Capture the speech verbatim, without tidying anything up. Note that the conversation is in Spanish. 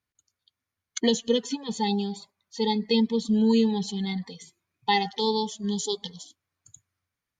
Los próximos años serán tiempos muy emocionantes para todos nosotros.